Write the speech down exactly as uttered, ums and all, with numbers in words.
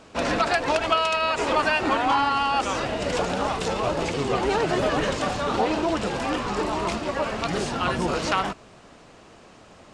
すいません、通ります。すいません、通ります。あれです。